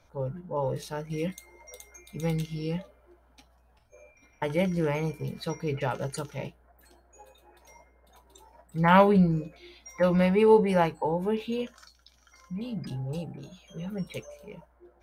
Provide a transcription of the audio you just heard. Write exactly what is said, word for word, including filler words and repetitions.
Good. Wow, start here. Even here. I didn't do anything. It's okay, drop. That's okay. Now we... So maybe we'll be like over here. Maybe, maybe. We haven't checked here.